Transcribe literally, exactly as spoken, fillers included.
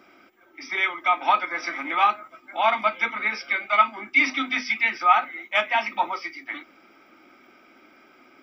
इसलिए उनका बहुत हृदय से धन्यवाद। और मध्य प्रदेश के अंदर हम उनतीस की उनतीस सीटें इस बार ऐतिहासिक बहुमत से जीतेंगे।